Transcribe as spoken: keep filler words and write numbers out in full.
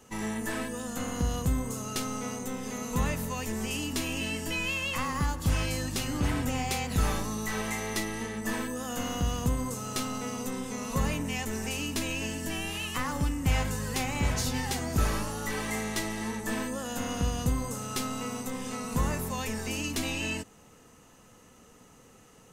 Boy, before you leave me, I'll kill you in bed. Boy, never leave me, I will never let you go. Boy, before you leave me.